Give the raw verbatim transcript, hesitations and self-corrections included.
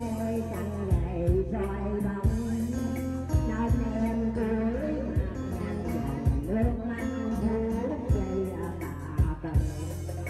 chẳng lệ soi bóng nơi em cuối ngàn dòng nước mắt hút dây bà cần